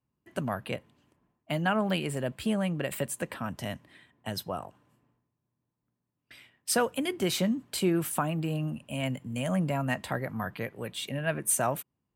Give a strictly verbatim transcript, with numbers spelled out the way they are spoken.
the market. And not only is it appealing, but it fits the content as well. So in addition to finding and nailing down that target market, which in and of itself